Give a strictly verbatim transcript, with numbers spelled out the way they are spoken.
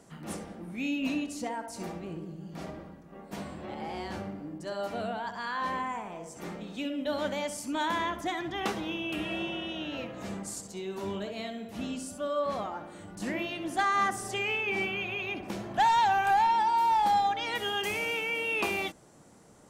reach out to me, and other eyes, you know they smile tenderly. Still in peaceful dreams I see the road it leads.